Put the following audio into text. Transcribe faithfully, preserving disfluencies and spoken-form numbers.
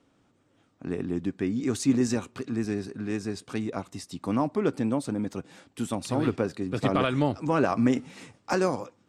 Les, les deux pays, et aussi les, les, les esprits artistiques. On a un peu la tendance à les mettre tous ensemble. Oui, parce qu'ils parce parlent, parlent allemand. Voilà, mais alors,